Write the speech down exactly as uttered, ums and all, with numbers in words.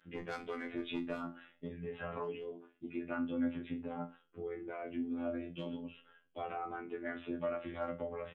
¿Qué tanto necesita el desarrollo y qué tanto necesita pues la ayuda de todos para mantenerse, para fijar población?